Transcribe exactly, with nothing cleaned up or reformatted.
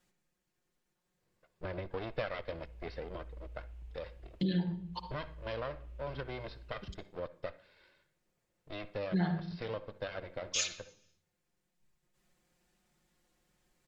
Näin niin kuin itse rakennettiin se Imagine, mitä tehtiin. Mm. No, meillä on, on se viimeiset kaksikymmentä vuotta I T, mm. silloin kun tehdään ikään kuin